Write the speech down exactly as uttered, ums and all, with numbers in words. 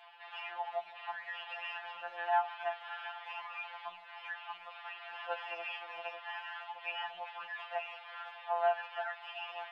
eleven thirteen